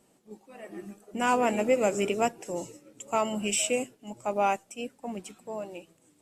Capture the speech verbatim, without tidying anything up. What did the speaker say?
n'abana be babiri bato twamuhishe mu kabati ko mu gikoni